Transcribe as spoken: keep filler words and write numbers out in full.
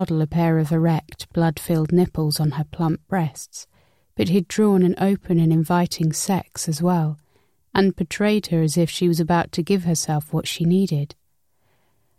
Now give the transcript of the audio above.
model a pair of erect, blood-filled nipples on her plump breasts, but he'd drawn an open and inviting sex as well, and portrayed her as if she was about to give herself what she needed.